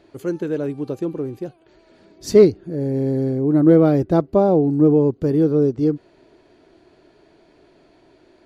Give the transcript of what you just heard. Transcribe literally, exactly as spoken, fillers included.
al frente de la Diputación Provincial. Sí, eh, una nueva etapa, un nuevo periodo de tiempo